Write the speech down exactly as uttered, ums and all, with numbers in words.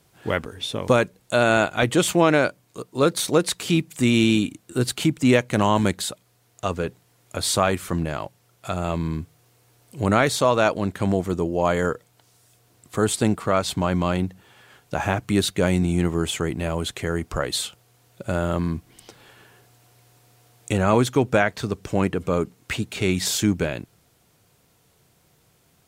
Weber. So, but uh, I just want to let's let's keep the let's keep the economics of it aside from now. Um, when I saw that one come over the wire, first thing crossed my mind: the happiest guy in the universe right now is Carey Price. Um, and I always go back to the point about P K Subban.